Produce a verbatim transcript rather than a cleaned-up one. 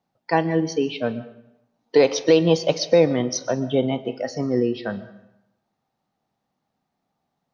canalization to explain his experiments on genetic assimilation.